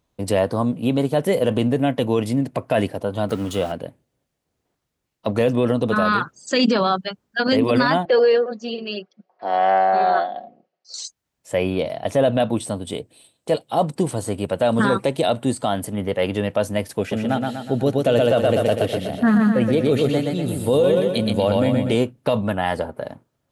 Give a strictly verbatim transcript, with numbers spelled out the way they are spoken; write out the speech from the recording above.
जाए तो हम, ये मेरे ख्याल से रविंद्रनाथ टैगोर जी ने पक्का लिखा था जहां तक मुझे याद है। अब गलत बोल रहा हूँ तो बता हाँ, दो। सही जवाब है। सही बोल रहा हूँ रविंद्रनाथ ना? टैगोर जी ने। हाँ। हाँ। सही है। अच्छा अब मैं पूछता हूँ तुझे। चल अब तू फंसेगी, पता है मुझे हाँ। लगता है कि अब तू इसका आंसर नहीं दे पाएगी। जो मेरे पास नेक्स्ट क्वेश्चन है ना, वो बहुत तड़कता भड़कता क्वेश्चन है। हाँ। तो ये क्वेश्चन है कि वर्ल्ड इन्वायरमेंट डे कब मनाया जाता है?